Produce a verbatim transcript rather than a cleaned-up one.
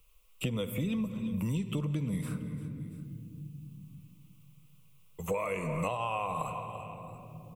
Кінофільм «Дні Турбіних». Війна!